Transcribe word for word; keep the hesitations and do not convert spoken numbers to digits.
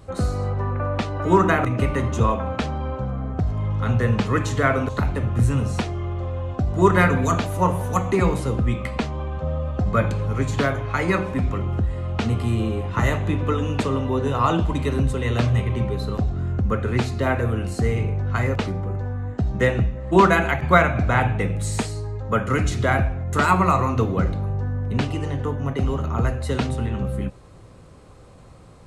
Poor dad can get a job, and then rich dad will start a business. Poor dad work for forty hours a week, but rich dad hire people. இன்னைக்கு hire people ன்னு சொல்லும்போது ஆள் பிடிக்கிறதுன்னு சொல்லி எல்லாமே negative பேசுறோம். But rich dad will say hire people. Then poor dad acquire bad debts, but rich dad travel around the world. இன்னைக்கு இது network மார்க்கெட்டிங்ல ஒரு அலைச்சல்னு சொல்லி நம்ம ஃபீல்